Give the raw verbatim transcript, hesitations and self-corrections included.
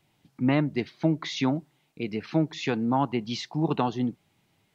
même des fonctions et des fonctionnements des discours dans une